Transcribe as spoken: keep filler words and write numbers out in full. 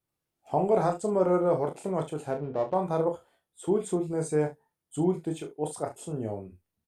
Хонгор халзан мориороо хурдлан очвол харин долоон тарвах сүүл сүүлнээсээ зүүлдэж ус гатлан явна.